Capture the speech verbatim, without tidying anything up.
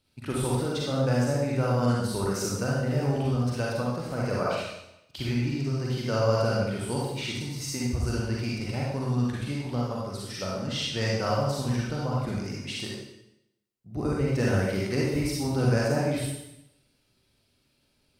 Microsoft'a açılan benzer bir davanın sonrasında neler olduğunu hatırlatmakta fayda var. iki bin bir yılındaki davada Microsoft, işletim sistemi pazarındaki tekel konumunu kötüye kullanmakla suçlanmış ve dava sonucunda mahkum edilmişti. Bu örnekten hareketle Facebook'ta benzer bir